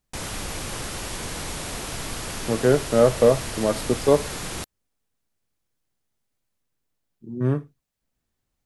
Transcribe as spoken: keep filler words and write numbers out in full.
Okay, ja, klar. Du magst Pizza. Mhm.